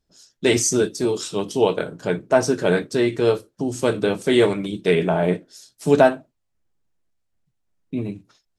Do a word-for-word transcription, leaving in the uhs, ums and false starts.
类似就合作的，可但是可能这一个部分的费用你得来负担。嗯。